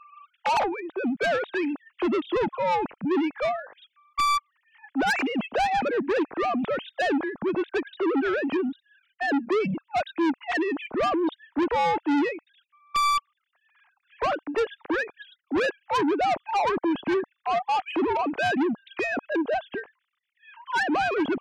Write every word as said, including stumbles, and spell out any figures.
Always investing for the so-called mini cars. nine-inch diameter brake drums are standard with the six-cylinder engines, and big, husky ten-inch drums with all V eights. Front disc brakes, with or without power booster, are optional on valued Scamp and Duster. High mileage